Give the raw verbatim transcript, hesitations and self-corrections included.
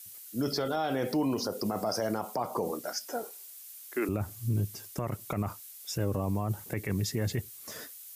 Nyt se on ääneen tunnustettu, mä pääsen enää pakoon tästä. Kyllä, nyt tarkkana seuraamaan tekemisiäsi